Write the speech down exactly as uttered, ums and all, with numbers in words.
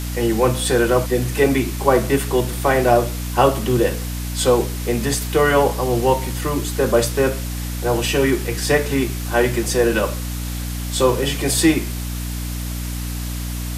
and you want to set it up, then it can be quite difficult to find out how to do that. So in this tutorial I will walk you through step by step, and I will show you exactly how you can set it up. So as you can see,